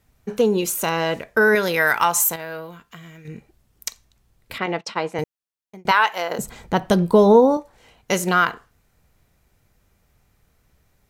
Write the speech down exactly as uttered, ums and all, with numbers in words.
Thing you said earlier also um, kind of ties in, and that is that the goal is not